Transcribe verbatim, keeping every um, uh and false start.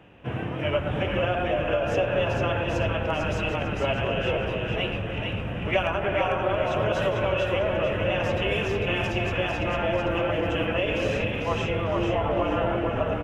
Okay, but pick it up and uh, set me aside for the second time this season. Congratulations. Thank you. Thank you. We got a hundred dollar bonus Crystal Coach here from Fast Tees. Fast Tees Fast Travel Award. Jim Nace. Of course, you are